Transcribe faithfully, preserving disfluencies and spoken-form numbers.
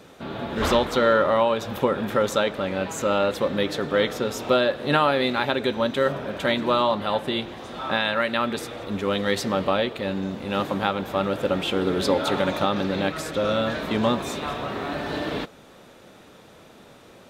Results are, are always important in pro cycling. That's uh, that's what makes or breaks us. But you know, I mean, I had a good winter. I trained well. I'm healthy, and right now I'm just enjoying racing my bike. And you know, if I'm having fun with it, I'm sure the results are going to come in the next uh, few months.